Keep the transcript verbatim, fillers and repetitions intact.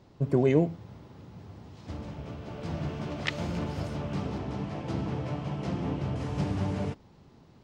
Chủ yếu.